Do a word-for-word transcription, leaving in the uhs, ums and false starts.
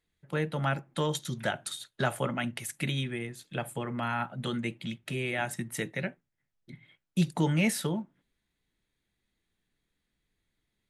puede tomar todos tus datos, la forma en que escribes, la forma donde cliqueas, etcétera. Y con eso